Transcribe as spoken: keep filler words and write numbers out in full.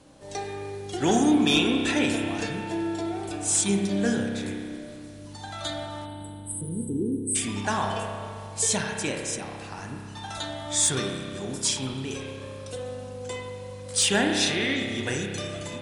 如鸣佩环，心乐之。取道下见小潭，水流清冽，泉石以为笔，